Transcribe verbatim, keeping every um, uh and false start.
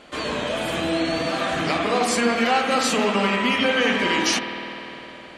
La prossima virata sono i mille metri.